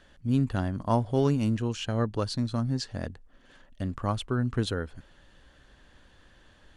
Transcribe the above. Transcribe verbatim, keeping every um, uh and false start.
Meantime, all holy angels shower blessings on his head, and prosper and preserve him.